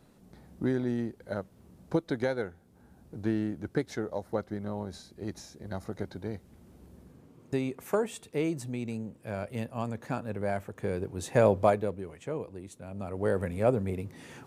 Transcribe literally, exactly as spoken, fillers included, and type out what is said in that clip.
really uh, put together the, the picture of what we know as AIDS in Africa today. The first AIDS meeting uh, in, on the continent of Africa that was held by W H O, at least, I'm not aware of any other meeting,